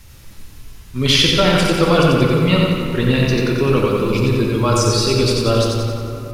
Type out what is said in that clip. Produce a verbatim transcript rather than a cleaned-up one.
Мы считаем, что это важный документ, принятия которого должны добиваться все государства.